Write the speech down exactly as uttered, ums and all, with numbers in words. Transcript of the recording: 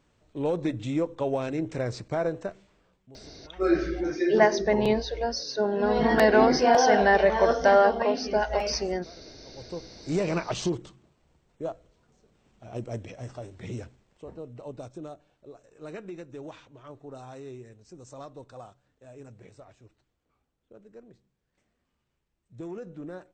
loo dejiyo qawaaniin transparent. Las penínsulas son numerosas en la recortada costa occidental. iyagana cashuurta ya ay ay ay bixiyaan soo daatina laga dhiga de wax maxaan ku raahayay sida salaado kala inaad bixiso cashuurta soo degan mis dawladuna